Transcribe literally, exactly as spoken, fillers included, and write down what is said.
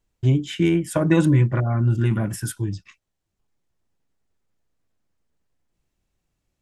A gente, só Deus mesmo para nos livrar dessas coisas.